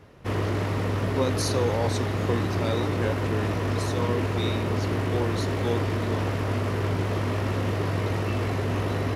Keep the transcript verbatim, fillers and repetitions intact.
Bledsoe also performed the title character in Bizarre Games before his clothing line.